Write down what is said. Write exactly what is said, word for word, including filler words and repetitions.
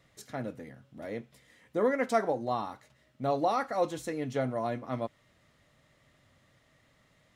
It's kind of there, right? Then we're going to talk about Locke. Now, Locke, I'll just say in general, I'm, I'm a